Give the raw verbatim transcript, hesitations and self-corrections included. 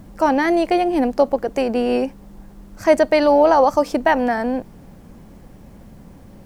ก่อนหน้านี้ก็ยังเห็นน้ำตัวปกติดีใครจะไปรู้ล่ะว่าเขาคิดแบบนั้น